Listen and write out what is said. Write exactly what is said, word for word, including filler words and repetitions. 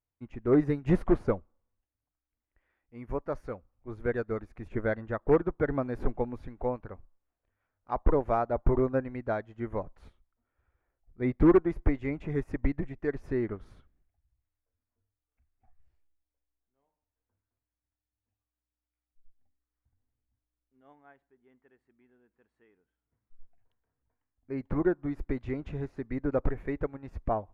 vinte e dois em discussão. Em votação, os vereadores que estiverem de acordo permaneçam como se encontram. Aprovada por unanimidade de votos. Leitura do expediente recebido de terceiros. Não há expediente recebido de terceiros. Leitura do expediente recebido da prefeita municipal.